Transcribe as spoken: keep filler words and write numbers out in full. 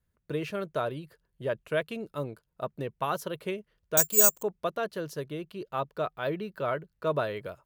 प्रेषण तारीख या ट्रैकिंग अंक अपने पास रखें ताकि आपको पता चल सके कि आपका आई डी कार्ड कब आएगा।